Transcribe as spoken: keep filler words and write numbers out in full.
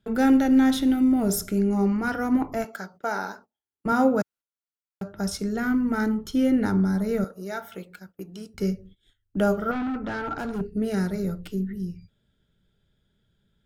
Uganda National Mosque ing'om maromo eka apar ma owero pach lam mantie namba ariyo i Afrika pidite dok romo dano aluf mia ariyo kiwiye.